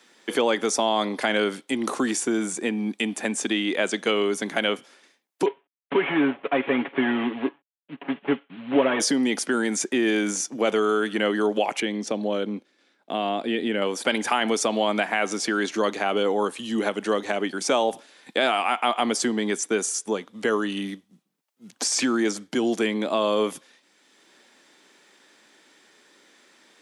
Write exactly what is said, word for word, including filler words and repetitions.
I feel like the song kind of increases in intensity as it goes and kind of pushes, I think, through to what I assume the experience is, whether, you know, you're watching someone, uh, you, you know, spending time with someone that has a serious drug habit, or if you have a drug habit yourself. Yeah, I, I'm assuming it's this like very serious building of